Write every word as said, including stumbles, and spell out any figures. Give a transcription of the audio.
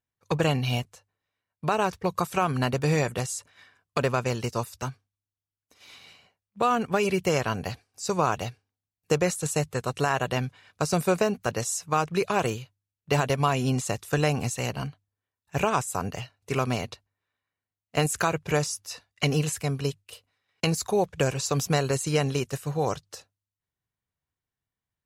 och brännhet. Bara att plocka fram när det behövdes, och det var väldigt ofta. Barn var irriterande, så var det. Det bästa sättet att lära dem vad som förväntades var att bli arg. Det hade Maj insett för länge sedan. Rasande till och med. En skarp röst, en ilsken blick, en skåpdörr som smälldes igen lite för hårt.